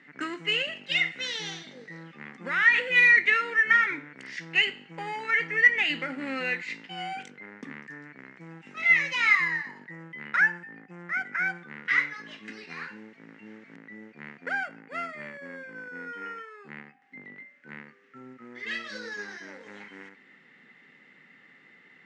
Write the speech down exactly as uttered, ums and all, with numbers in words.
Goofy? Goofy! Right here, dude, and I'm skateboarding through the neighborhood. Pluto! Up, up, up. I'll go get Pluto. Woo, woo.